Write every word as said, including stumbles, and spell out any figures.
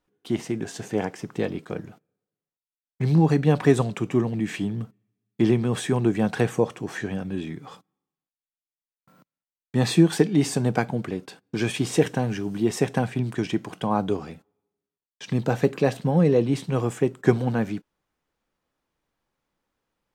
qui essaie de se faire accepter à l'école. L'humour est bien présent tout au long du film, et l'émotion devient très forte au fur et à mesure. Bien sûr, cette liste n'est pas complète. Je suis certain que j'ai oublié certains films que j'ai pourtant adorés. Je n'ai pas fait de classement et la liste ne reflète que mon avis.